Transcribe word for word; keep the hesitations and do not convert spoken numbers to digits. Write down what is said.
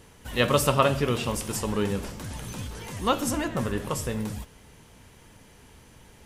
Я просто гарантирую, что он спецом руинит. Но это заметно, блядь, просто...